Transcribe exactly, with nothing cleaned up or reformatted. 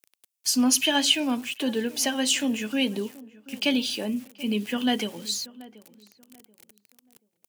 Son inspiration vint plutôt de l'observation du ruedo, du Callejon et des burladeros.